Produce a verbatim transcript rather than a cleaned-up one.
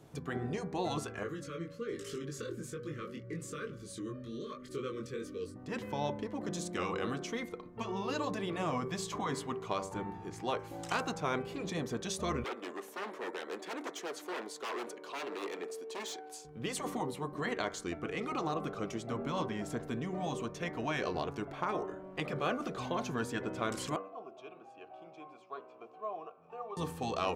to bring new balls every time he played, so he decided to simply have the inside of the sewer blocked so that when tennis balls did fall, people could just go and retrieve them. But little did he know, this choice would cost him his life. At the time, King James had just started a new reform program intended to transform Scotland's economy and institutions. These reforms were great actually, but angered a lot of the country's nobility since the new rules would take away a lot of their power. And combined with the controversy at the time surrounding the legitimacy of King James's right to the throne, there was a full-out